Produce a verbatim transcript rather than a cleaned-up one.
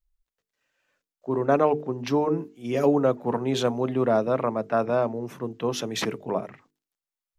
Coronant el conjunt hi ha una cornisa motllurada rematada amb un frontó semicircular.